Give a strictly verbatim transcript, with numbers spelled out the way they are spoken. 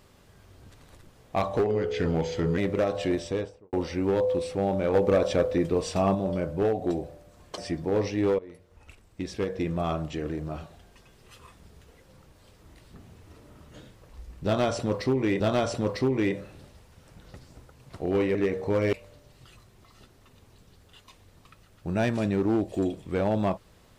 A kome ćemo se mi, braćo i sestre, u životu svome obraćati do samome Bogu, si Božjoj i svetim anđelima. Danas smo čuli, danas smo čuli ovo je koje u najmanju ruku veoma